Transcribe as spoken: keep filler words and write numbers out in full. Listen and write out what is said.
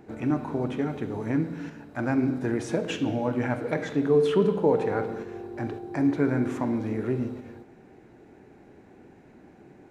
inner courtyard, you go in, and then the reception hall, you have to actually go through the courtyard and enter then from the really